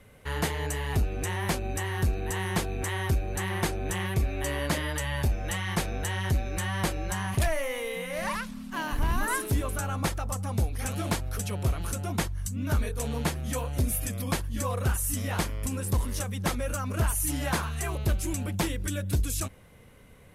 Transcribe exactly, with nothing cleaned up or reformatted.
نمیدونم یا اینستیتوت یا راسیا تونست داخل شوی دم رم راسیا ای اوتا جون بگی بله تو دوشم